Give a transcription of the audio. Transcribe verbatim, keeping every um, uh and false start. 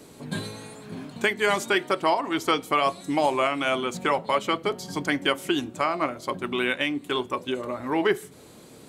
Tänkte göra en steak tartare istället för att mala den eller skrapa köttet. Så tänkte jag fintärna det så att det blir enkelt att göra en råbiff.